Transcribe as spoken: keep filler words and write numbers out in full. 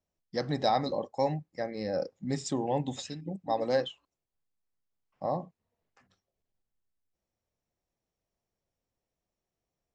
يا ابني ده عامل ارقام يعني، آه، ميسي ورونالدو في سنه ما عملهاش. اه.